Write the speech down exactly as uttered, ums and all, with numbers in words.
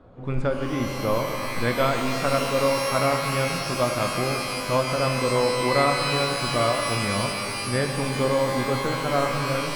군사들이 있어 내가 이 사람더러 가라 하면 그가 가고 저 사람더러 오라 하면 그가 오며 내 종더러 이것을 하라 하면